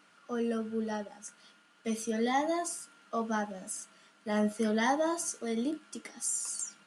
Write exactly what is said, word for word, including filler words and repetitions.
o lobuladas, pecioladas, ovadas, lanceoladas o elípticas.